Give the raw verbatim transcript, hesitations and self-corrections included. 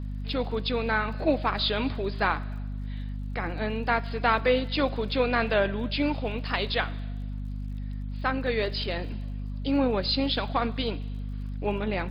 救苦救难护法神菩萨，感恩大慈大悲救苦救难的卢军宏台长。三个月前，因为我先生患病，我们两